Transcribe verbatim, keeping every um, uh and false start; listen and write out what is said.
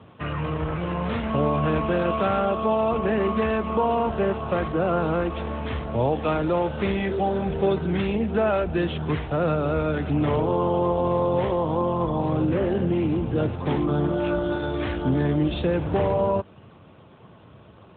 صاحب قباله باغ فدک با غلافی قنفذ میزدش کتک ناله میزد کمک نمیشه با